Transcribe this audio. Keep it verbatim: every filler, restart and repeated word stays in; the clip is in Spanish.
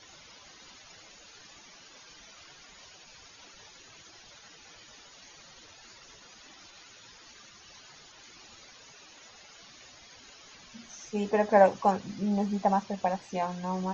Sí, pero claro, con, necesita más preparación, ¿no? Más